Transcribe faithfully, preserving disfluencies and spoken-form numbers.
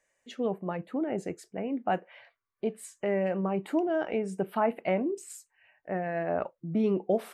The ritual of Maytuna is explained, but it's uh, Maytuna is the five M's uh, being offered.